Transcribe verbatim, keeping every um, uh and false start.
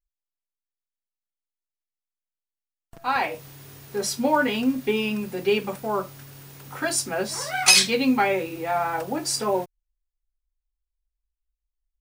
Hi, this morning being the day before Christmas, I'm getting my uh, wood stove